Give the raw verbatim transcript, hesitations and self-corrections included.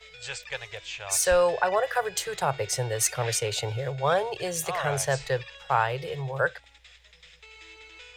just gonna get shot. So I want to cover two topics in this conversation here. One is the All concept right. of pride in work.